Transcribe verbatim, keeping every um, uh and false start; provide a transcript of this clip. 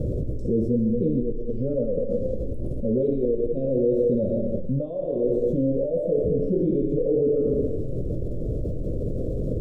was an English journalist, a radio analyst, and a novelist who also contributed to over